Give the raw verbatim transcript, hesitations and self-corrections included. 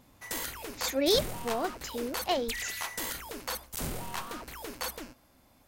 Three, four, two, eight.